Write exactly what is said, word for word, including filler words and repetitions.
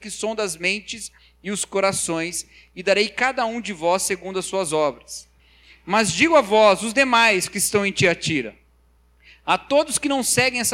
que sonda as mentes e os corações, e darei cada um de vós segundo as suas obras. Mas digo a vós, os demais que estão em Tiatira, a todos que não seguem essa